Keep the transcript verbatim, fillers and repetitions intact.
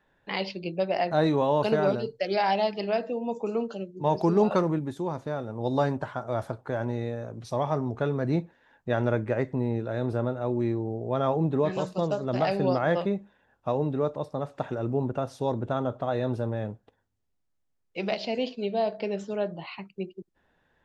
انا عايش في جلبابه قوي. ايوه اه كانوا بيقعدوا فعلا. يتريقوا عليها دلوقتي، وهم كلهم كانوا ما هو كلهم بيلبسوها كانوا اصلا. بيلبسوها فعلا والله. انت حق فك يعني. بصراحة المكالمة دي يعني رجعتني لأيام زمان قوي. و... وانا هقوم دلوقتي انا اصلا اتبسطت لما قوي اقفل والله. معاكي، هقوم دلوقتي اصلا افتح الألبوم بتاع الصور بتاعنا بتاع ايام زمان. يبقى شاركني بقى بكده صوره تضحكني كده.